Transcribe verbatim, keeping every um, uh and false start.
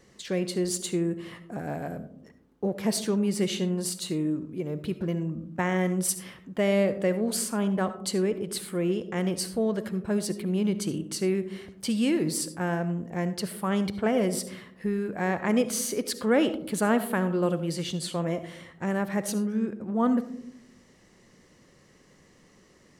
orchestrators to uh, orchestral musicians to, you know, people in bands. They're, they've all signed up to it. It's free, and it's for the composer community to to use um, and to find players who, uh, and it's it's great because I've found a lot of musicians from it, and I've had some wonderful